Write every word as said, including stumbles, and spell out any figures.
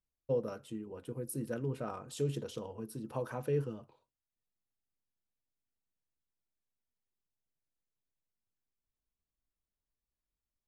后的局，我就会自己在路上休息的时候，我会自己泡咖啡喝。